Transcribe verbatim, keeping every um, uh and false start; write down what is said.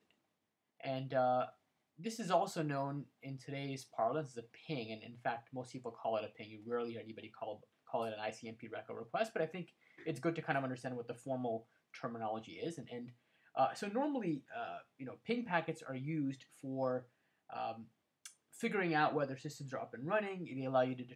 And uh, this is also known in today's parlance as a ping, and in fact, most people call it a ping. You rarely hear anybody call, call it an I C M P record request, but I think it's good to kind of understand what the formal terminology is. And, and uh, so normally, uh, you know, ping packets are used for um, figuring out whether systems are up and running. They allow you to